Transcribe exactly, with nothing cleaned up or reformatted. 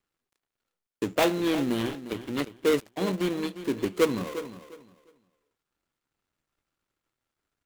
Ce palmier nain est une espèce endémique des Comores.